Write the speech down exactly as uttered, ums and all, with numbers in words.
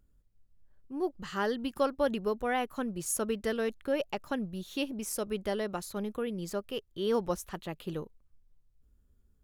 মোক ভাল বিকল্প দিব পৰা এখন বিশ্ববিদ্যালয়তকৈ এখন বিশেষ বিশ্ববিদ্যালয় বাছনি কৰি নিজকে এই অৱস্থাত ৰাখিলোঁ।